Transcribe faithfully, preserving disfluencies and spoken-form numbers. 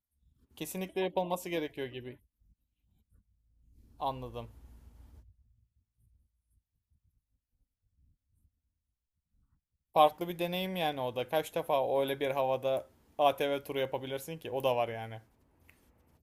Kesinlikle yapılması gerekiyor gibi. Anladım. Farklı bir deneyim yani o da. Kaç defa öyle bir havada A T V turu yapabilirsin ki? O da var yani.